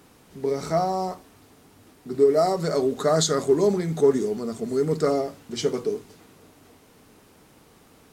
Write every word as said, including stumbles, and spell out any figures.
ברכה גדולה וארוכה שאנחנו לא אומרים כל יום, אנחנו אומרים אותה בשבתות.